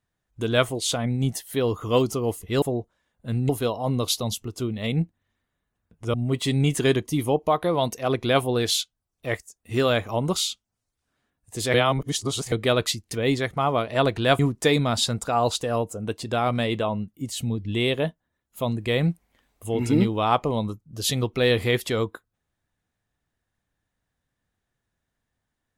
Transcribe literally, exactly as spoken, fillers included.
De levels zijn niet veel groter of heel veel, heel veel anders dan Splatoon één. Dat moet je niet reductief oppakken, want elk level is echt heel erg anders. Het is echt, ja, dus het is Galaxy twee, zeg maar, waar elk level een nieuw thema centraal stelt en dat je daarmee dan iets moet leren van de game. Bijvoorbeeld mm-hmm. een nieuw wapen, want de singleplayer geeft je ook